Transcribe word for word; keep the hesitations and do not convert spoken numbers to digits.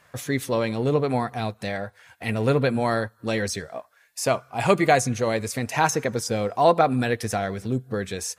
free flowing, a little bit more out there, and a little bit more layer zero. So I hope you guys enjoy this fantastic episode all about mimetic desire with Luke Burgess.